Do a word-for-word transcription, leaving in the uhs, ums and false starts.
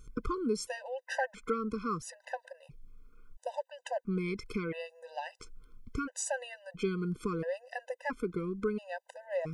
Upon this they all trudged round the house in company, the Hottentot maid carrying the light, Tante Sunny and the German following, and the Kaffir girl bringing up the rear.